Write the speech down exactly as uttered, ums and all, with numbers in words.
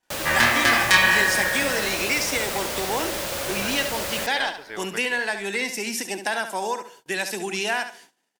Y el saqueo de la iglesia de Puerto Montt, hoy día con Ticara condenan la violencia y dicen que están a favor de la seguridad